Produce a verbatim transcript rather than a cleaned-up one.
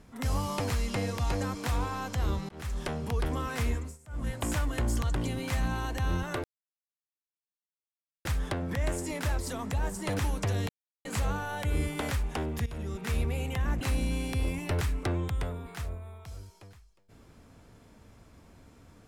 Днем или водопадом, будь моим самым-самым сладким ядом. Без тебя все гаснет, будто не зари. Ты люби меня, Глеб.